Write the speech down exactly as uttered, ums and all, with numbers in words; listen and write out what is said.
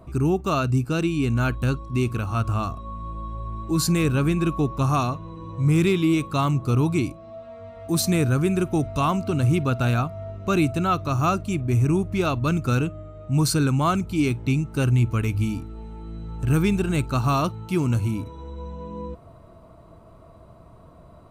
रो का अधिकारी ये नाटक देख रहा था। उसने रविंद्र को कहा, मेरे लिए काम करोगे? उसने रविंद्र को काम तो नहीं बताया, पर इतना कहा कि बहरूपिया बनकर मुसलमान की एक्टिंग करनी पड़ेगी। रविंद्र ने कहा, क्यों नहीं।